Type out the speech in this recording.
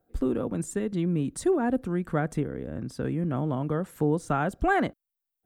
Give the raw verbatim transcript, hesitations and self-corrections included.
Pluto and said you meet two out of three criteria, and so you're no longer a full-size planet.